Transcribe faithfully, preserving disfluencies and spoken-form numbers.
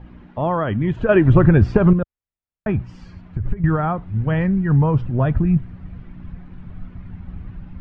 All right, new study was looking at seven million nights to figure out when you're most likely